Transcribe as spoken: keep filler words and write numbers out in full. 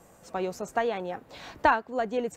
свое состояние. Так, владелец